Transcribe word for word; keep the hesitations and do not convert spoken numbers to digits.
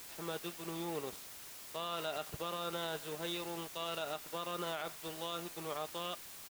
أحمد بن يونس قال أخبرنا زهير قال أخبرنا عبد الله بن عطاء